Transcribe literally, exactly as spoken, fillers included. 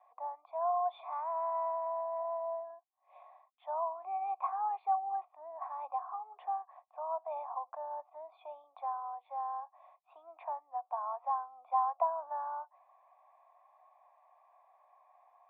短纠缠，昼日里桃儿向我四海的航船，左背后各自寻找着青春的宝藏，找到了。